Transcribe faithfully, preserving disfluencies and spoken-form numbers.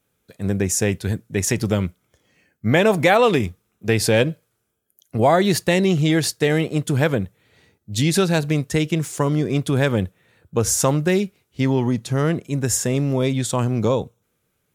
And then they say to him, they say to them, "Men of Galilee," they said, "why are you standing here staring into heaven? Jesus has been taken from you into heaven, but someday he will return in the same way you saw him go."